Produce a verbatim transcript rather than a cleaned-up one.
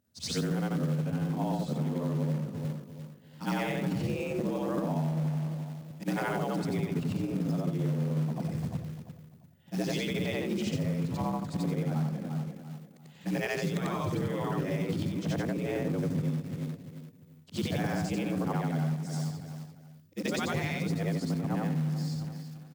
Surrender then also your will. I am the king over all, and I want to be the king of your life. As you begin each day, talk to me about it. And then as you go through your day, keep checking in with me. Keep asking for guidance. It's my hands against my hands.